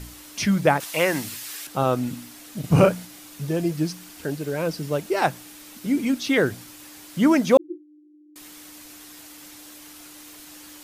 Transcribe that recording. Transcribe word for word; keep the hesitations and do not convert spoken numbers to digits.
to that end. Um, but then he just turns it around and says like, yeah, you, you cheer. You enjoy